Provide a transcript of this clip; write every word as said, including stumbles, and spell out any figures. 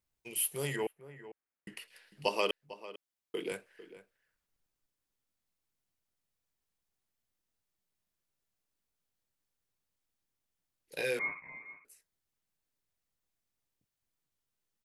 Üstüne yoğurt, bahar, bahar böyle. Böyle. Evet.